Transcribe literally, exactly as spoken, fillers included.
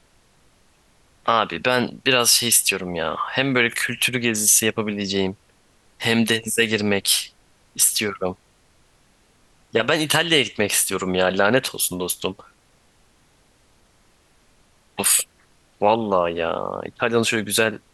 Abi ben biraz şey istiyorum ya. Hem böyle kültürü gezisi yapabileceğim hem denize girmek istiyorum. Ya ben İtalya'ya gitmek istiyorum ya. Lanet olsun dostum. Of. Vallahi ya. İtalya'nın şöyle güzel